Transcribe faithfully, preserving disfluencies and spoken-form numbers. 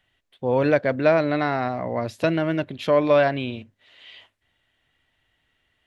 واقول لك قبلها ان انا واستنى منك ان شاء الله يعني